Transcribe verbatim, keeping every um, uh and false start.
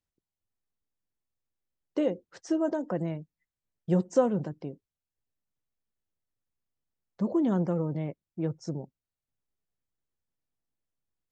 で、普通はなんかね、よっつあるんだっていう。どこにあるんだろうね、よっつも。